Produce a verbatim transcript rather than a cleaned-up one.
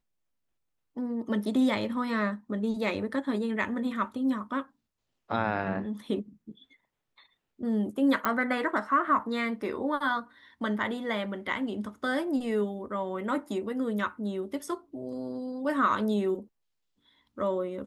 Ừ, mình chỉ đi dạy thôi à, mình đi dạy với có thời gian rảnh mình đi học tiếng Nhật á. À, Ừm, thì ừm, tiếng Nhật ở bên đây rất là khó học nha, kiểu ờ, mình phải đi làm, mình trải nghiệm thực tế nhiều, rồi nói chuyện với người Nhật nhiều, tiếp xúc ừm, với họ nhiều, rồi